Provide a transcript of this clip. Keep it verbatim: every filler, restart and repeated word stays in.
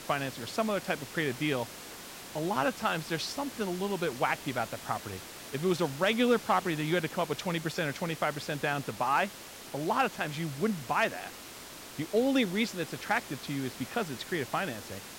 financing or some other type of creative deal, a lot of times there's something a little bit wacky about that property. If it was a regular property that you had to come up with twenty percent or twenty-five percent down to buy, a lot of times you wouldn't buy that. The only reason it's attractive to you is because it's creative financing.